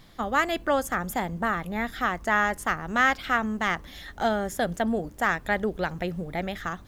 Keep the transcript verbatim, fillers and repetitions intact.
อ๋อว่าในโปร สามแสน บาทเนี่ยค่ะจะสามารถทำแบบเอ่อเสริมจมูกจากกระดูกหลังไปหูได้ไหมคะ